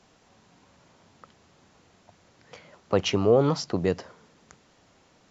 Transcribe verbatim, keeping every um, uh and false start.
почему он наступит